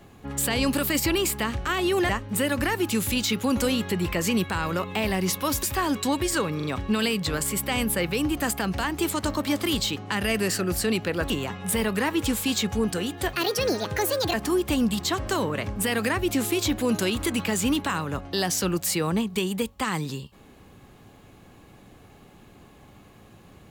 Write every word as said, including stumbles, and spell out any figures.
Sei un professionista? Hai una? zero gravity uffici punto it di Casini Paolo è la risposta al tuo bisogno. Noleggio, assistenza e vendita stampanti e fotocopiatrici, arredo e soluzioni per la T I A. zero gravity uffici punto it a Reggio Emilia, consegne gratuite in diciotto ore. zero gravity uffici punto it di Casini Paolo, la soluzione dei dettagli.